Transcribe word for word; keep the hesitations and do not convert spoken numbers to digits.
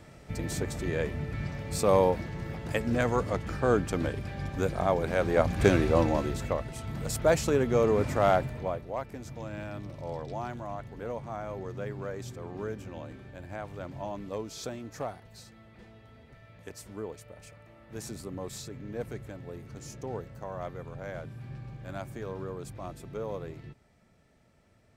nineteen sixty-eight. So it never occurred to me that I would have the opportunity to own one of these cars, especially to go to a track like Watkins Glen or Lime Rock, Mid-Ohio, where they raced originally, and have them on those same tracks. It's really special. This is the most significantly historic car I've ever had, and I feel a real responsibility